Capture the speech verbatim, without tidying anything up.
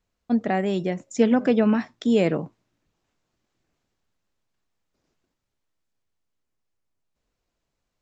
contra de ellas, si es lo que yo más quiero.